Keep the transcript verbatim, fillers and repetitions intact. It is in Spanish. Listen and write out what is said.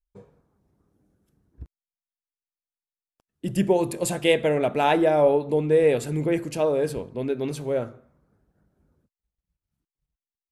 Y tipo, o sea, ¿qué? ¿Pero en la playa o dónde? O sea, nunca había escuchado de eso. ¿Dónde, dónde se juega?